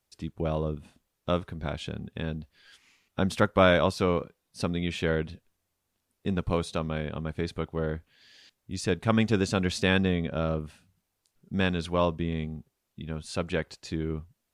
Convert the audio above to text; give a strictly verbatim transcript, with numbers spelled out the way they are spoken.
deep well of of compassion. And I'm struck by also something you shared in the post on my on my Facebook, where you said coming to this understanding of men as well being, you know, subject to